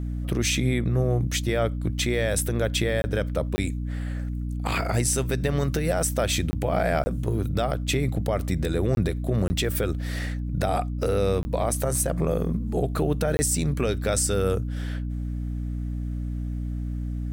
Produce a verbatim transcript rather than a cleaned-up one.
și nu știa ce e aia stânga, ce e aia dreapta. Păi, hai să vedem întâi asta și după aia, da, ce e cu partidele, unde, cum, în ce fel. Dar asta înseamnă o căutare simplă ca să